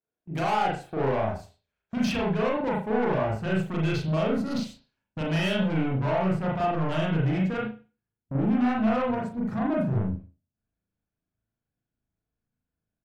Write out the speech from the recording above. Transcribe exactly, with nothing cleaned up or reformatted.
gods for us, who shall go before us. As for this Moses, the man who brought us up out of the land of Egypt, we do not know what's become of him.